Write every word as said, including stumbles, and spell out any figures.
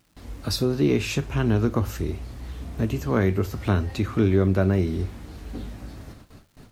Os fyddi eisiau paned o goffi, wnei di ddweud wrth y plant i chwilio amdana i.